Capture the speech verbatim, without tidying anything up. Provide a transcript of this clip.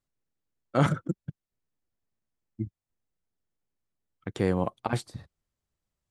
이렇게 뭐 아시